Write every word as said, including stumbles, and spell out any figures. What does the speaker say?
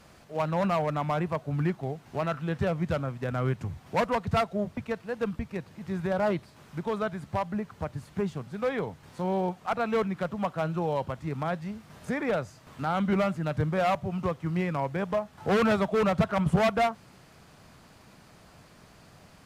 wanaona wana maarifa kumliko, wanatuletea vita na vijana wetu. Watu wakitaka kupicket, let them picket. It is their right, because that is public participation. Si ndio hiyo? So hata leo nikatuma Kanjo wapatie maji. Serious. Na ambulance inatembea hapo, mtu akiumia inawabeba. Wewe unaweza kuwa unataka mswada,